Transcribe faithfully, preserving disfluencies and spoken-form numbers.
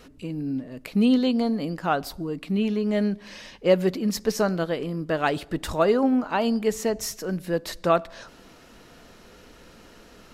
in Knielingen, in Karlsruhe-Knielingen. Er wird insbesondere im Bereich Betreuung eingesetzt und wird dort